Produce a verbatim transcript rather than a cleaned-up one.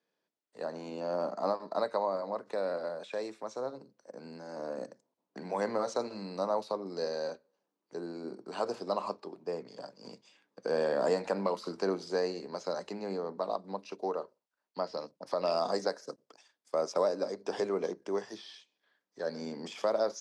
يعني آه، انا انا كماركة شايف مثلا ان آه، المهم مثلا ان انا اوصل ل- للهدف اللي انا حاطه قدامي يعني. آه، ايا كان ما وصلت له ازاي، مثلا اكني بلعب ماتش كورة مثلا، فانا عايز اكسب. فسواء لعبت حلو لعبت وحش يعني مش فارقة.